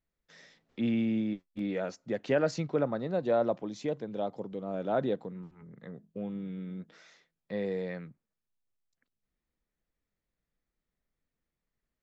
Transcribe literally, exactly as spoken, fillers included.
Y, y as- de aquí a las cinco de la mañana ya la policía tendrá acordonada el área con eh, un, eh,